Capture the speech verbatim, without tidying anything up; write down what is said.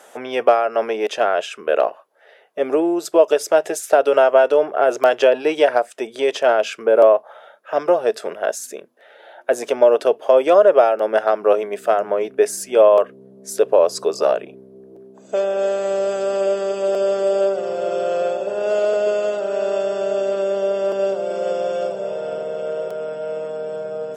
یه برنامه چشم به راه. امروز با قسمت صد و نود از مجله هفتگی چشم به راه همراهتون هستیم. از اینکه ما رو تا پایان برنامه همراهی می‌فرمایید بسیار سپاسگزاریم.